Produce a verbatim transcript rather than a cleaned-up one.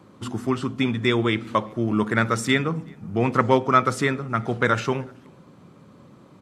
Busco full su team de D O A para lo que não está haciendo, bom trabalho que não está haciendo, na cooperação.